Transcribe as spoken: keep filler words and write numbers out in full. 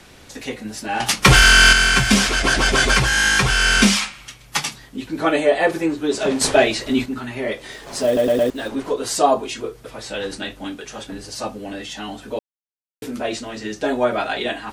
the kick and the snare. You can kind of hear everything's got its own space, and you can kind of hear it. So no, we've got the sub, which if I solo, there's no point. But trust me, there's a sub on one of those channels. We've got different bass noises. Don't worry about that. You don't have